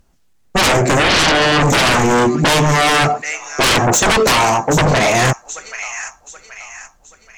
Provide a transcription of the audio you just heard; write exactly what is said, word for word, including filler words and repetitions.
Rồi kiểu uh, rồi đem uh, làm một số cái tờ của bên mẹ